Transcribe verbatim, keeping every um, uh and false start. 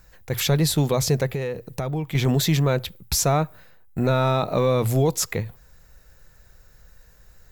tak všade sú vlastne také tabuľky, že musíš mať psa na vôdzke.